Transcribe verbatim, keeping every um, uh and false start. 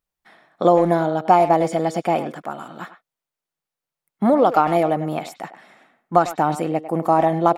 Lounaalla, päivällisellä sekä iltapalalla. Mullakaan ei ole miestä. Vastaan sille, kun kaadan